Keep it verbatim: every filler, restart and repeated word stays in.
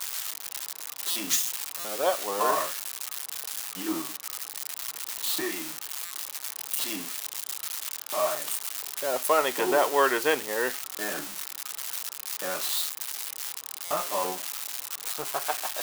Cease. Now that word. R. U. C. T. I. Kind of funny because that word is in here. N. S. Uh-oh.